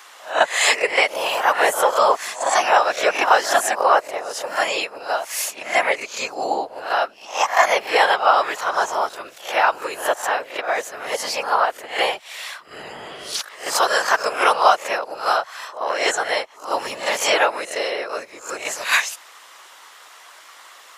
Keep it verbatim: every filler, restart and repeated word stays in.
근데 니라고 했어도 사장님 아마 기억해봐 주셨을 것 같아요. 충분히 뭔가 입냄을 느끼고 뭔가 약간의 미안한 마음을 담아서 좀 이렇게 안부 인사차 이렇게 말씀을 해주신 것 같은데 음, 저는 가끔 그런 것 같아요. 뭔가 어, 예전에 너무 힘들지라고 이제 어디 분께서 말씀